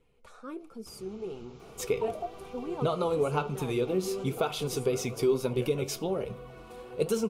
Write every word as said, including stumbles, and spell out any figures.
time-consuming. Not knowing what happened to the others, you fashion some basic tools and begin exploring. It doesn't